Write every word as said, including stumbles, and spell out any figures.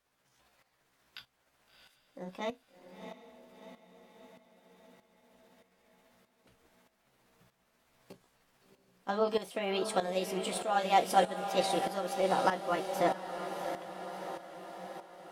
Okay. I will go through each one of these and just dry the outside with the tissue, because obviously that lag won't uh,